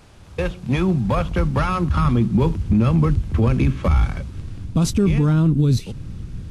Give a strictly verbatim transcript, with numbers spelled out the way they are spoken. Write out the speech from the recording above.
This new Buster Brown comic book, number twenty-five. Buster yeah. Brown was